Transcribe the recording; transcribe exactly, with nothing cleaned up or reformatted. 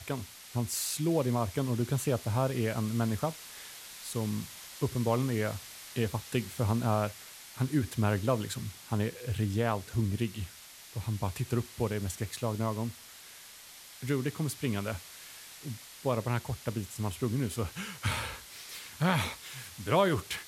Han slår i marken och du kan se att det här är en människa som uppenbarligen är, är fattig, för han är, han är utmärglad liksom. Han är rejält hungrig och han bara tittar upp på dig med skräckslagna ögon. Rudy kommer springande. Och bara på den här korta biten som han sprungit nu så... Bra gjort!